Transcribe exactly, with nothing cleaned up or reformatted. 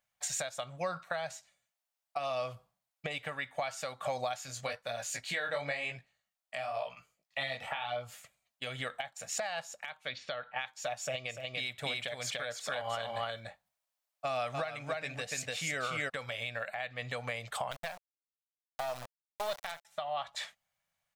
success on WordPress of make a request so coalesces with a secure domain, um, and have you know your X S S actually start accessing and, and be able to inject scripts, scripts on, on uh, running, uh, running within, within the secure, secure domain or admin domain content. Um, full attack thought